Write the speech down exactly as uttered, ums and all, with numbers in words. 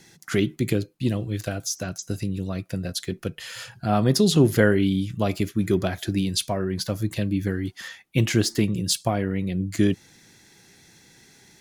great, because, you know, if that's that's the thing you like, then that's good. But um, it's also very, like, if we go back to the inspiring stuff, it can be very interesting, inspiring, and good